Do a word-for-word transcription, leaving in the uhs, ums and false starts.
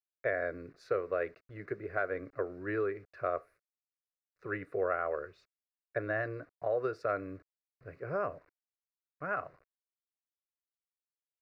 And so like you could be having a really tough three, four hours. And then all of a sudden, like, oh, wow,